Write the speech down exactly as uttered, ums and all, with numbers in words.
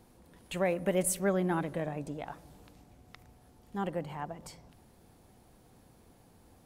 drape, but it's really not a good idea. Not a good habit.